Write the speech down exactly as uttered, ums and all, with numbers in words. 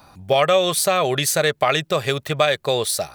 ବଡ଼ଓଷା ଓଡ଼ିଶାରେ ପାଳିତ ହେଉଥିବା ଏକ ଓଷା ।